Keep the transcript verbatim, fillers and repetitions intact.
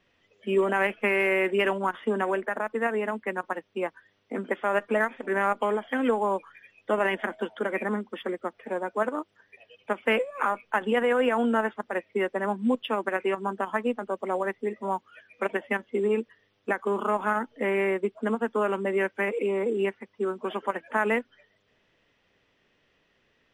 y una vez que dieron así una vuelta rápida vieron que no aparecía. Empezó a desplegarse primero la población, luego toda la infraestructura que tenemos, incluso helicópteros, ¿de acuerdo? Entonces, a, a día de hoy aún no ha desaparecido. Tenemos muchos operativos montados aquí, tanto por la Guardia Civil como Protección Civil, la Cruz Roja, eh, disponemos de todos los medios efe, eh, y efectivos, incluso forestales.